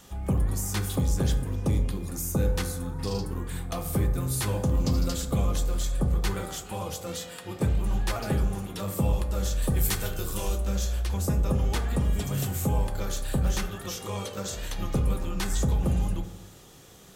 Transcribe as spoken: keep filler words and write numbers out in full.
Porque se fizeres por ti, tu recebes o dobro. A vida é um sopro, não das costas. Procura respostas, o tempo não para e o mundo dá voltas. Evita derrotas, concentra no outro e não vivas fofocas. Ajuda teus cotas, não te padronizes como o mundo.